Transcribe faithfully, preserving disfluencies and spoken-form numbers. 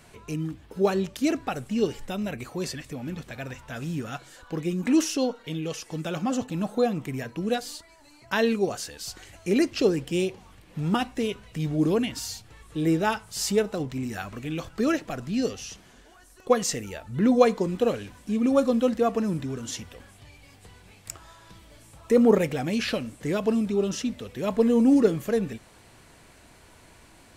En cualquier partido de estándar que juegues en este momento esta carta está viva, porque incluso en los, contra los mazos que no juegan criaturas, algo haces. El hecho de que mate tiburones le da cierta utilidad, porque en los peores partidos, ¿cuál sería? Blue-White Control, y Blue-White Control te va a poner un tiburoncito. Temur Reclamation te va a poner un tiburoncito, te va a poner un Uro enfrente.